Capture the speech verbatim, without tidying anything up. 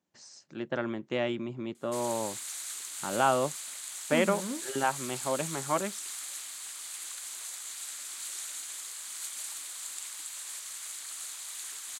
Es literalmente ahí mismito al lado. Pero Ujú. las mejores, mejores,